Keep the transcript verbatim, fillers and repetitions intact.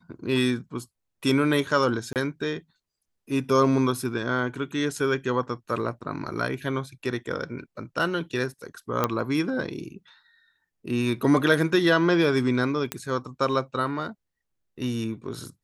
y pues tiene una hija adolescente y todo el mundo así de, ah, creo que ya sé de qué va a tratar la trama. La hija no se quiere quedar en el pantano, quiere hasta explorar la vida y, y como que la gente ya medio adivinando de qué se va a tratar la trama y pues